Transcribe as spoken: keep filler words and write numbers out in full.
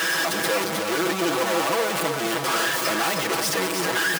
because you're either going to learn from him and I get to stay here,